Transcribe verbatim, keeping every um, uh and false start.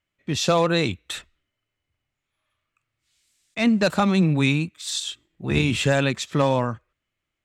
Episode eight. In the coming weeks, we shall explore